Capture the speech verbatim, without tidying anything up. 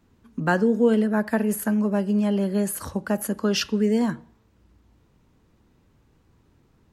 Badugu elebakar izango bagina legez jokatzeko eskubidea?